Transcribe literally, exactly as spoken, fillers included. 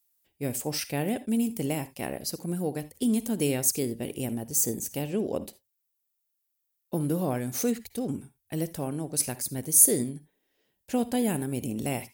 Jag är forskare men inte läkare, så kom ihåg att inget av det jag skriver är medicinska råd. Om du har en sjukdom eller tar något slags medicin, prata gärna med din läkare